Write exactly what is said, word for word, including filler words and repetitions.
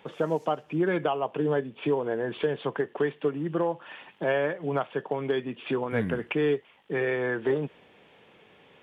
Possiamo partire dalla prima edizione, nel senso che questo libro è una seconda edizione, mm. perché eh, venti